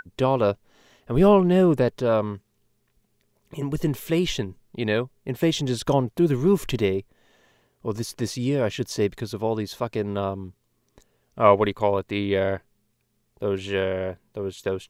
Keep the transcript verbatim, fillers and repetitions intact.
dollar. And we all know that um, in, with inflation, you know, inflation has gone through the roof today. Or this this year, I should say, because of all these fucking, um, oh, what do you call it? The, uh, those, uh, those, those